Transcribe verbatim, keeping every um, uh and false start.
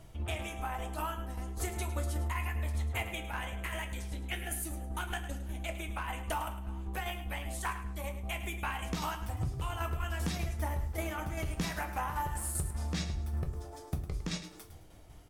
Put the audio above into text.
Everybody gone mad. Situation, aggravation. Everybody allegation in the suit on the news. Everybody dog. Bang bang, shot dead. Everybody's on that. All I wanna say is that they don't really care about us.